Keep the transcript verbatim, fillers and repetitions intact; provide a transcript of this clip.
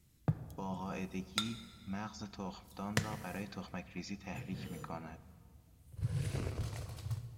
با قاعدگی مغز تخمدان را برای تخمک ریزی تحریک می‌کند.